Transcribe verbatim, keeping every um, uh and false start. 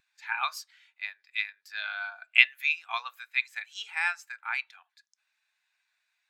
house and and uh, envy all of the things that he has that I don't.